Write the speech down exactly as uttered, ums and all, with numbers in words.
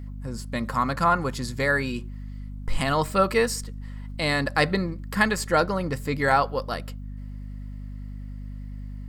has been Comic-Con, which is very panel focused, and I've been kind of struggling to figure out what like